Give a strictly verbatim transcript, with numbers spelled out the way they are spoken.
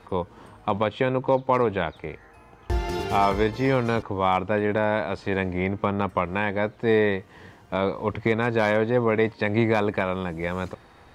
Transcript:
देखो आ बच्चों को पढ़ो जाके। आ वीर जी हुण अखबार का जिहड़ा असीं रंगीन पन्ना पढ़ना हैगा ते उठ के ना जाओ जे, बड़ी चंगी गल करन लग्या मैं तो।